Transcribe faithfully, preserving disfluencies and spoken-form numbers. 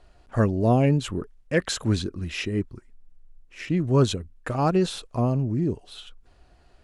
Her lines were exquisitely shapely. She was a goddess on wheels.